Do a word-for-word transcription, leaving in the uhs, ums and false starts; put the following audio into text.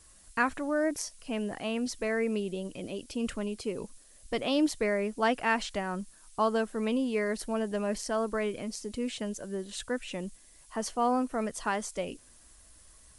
Afterwards came the Amesbury meeting in eighteen twenty-two, but Amesbury, like Ashdown, although for many years one of the most celebrated institutions of the description, has fallen from its high estate.